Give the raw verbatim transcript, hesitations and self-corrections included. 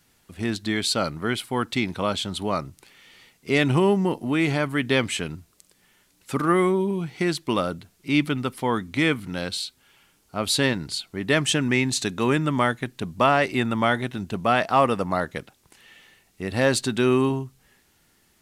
of his dear Son. Verse fourteen, Colossians one, in whom we have redemption through his blood, even the forgiveness of sins. Redemption means to go in the market, to buy in the market, and to buy out of the market. It has to do